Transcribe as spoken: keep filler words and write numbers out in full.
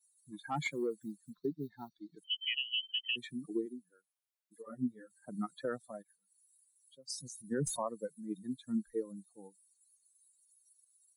Natasha would have been completely happy if the situation awaiting her and drawing near had not terrified her, just as the mere thought of it made him turn pale and cold.